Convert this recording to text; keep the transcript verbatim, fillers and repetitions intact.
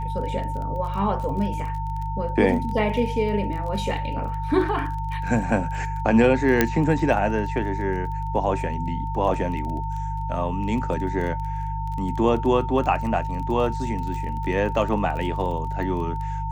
做的选择，我好好琢磨一下，我在这些里面我选一个了。反正是青春期的孩子确实是不好选礼不好选礼物，呃，我们宁可就是你多多多打听打听，多咨询咨询，别到时候买了以后他就